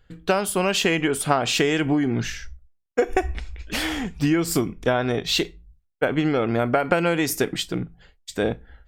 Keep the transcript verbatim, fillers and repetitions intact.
Daha sonra şey diyorsun, ha şehir buymuş diyorsun yani şey, ben bilmiyorum yani ben ben öyle hissetmiştim işte